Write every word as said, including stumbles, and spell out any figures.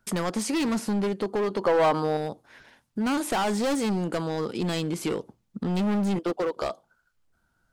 ですね。私が今住んでるところとかはもう、なんせアジア人がもういないんですよ。日本人どころか。